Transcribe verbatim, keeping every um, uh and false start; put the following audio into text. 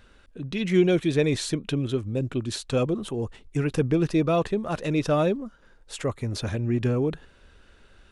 "Did you notice any symptoms of mental disturbance or irritability about him at any time?" struck in Sir Henry Durwood.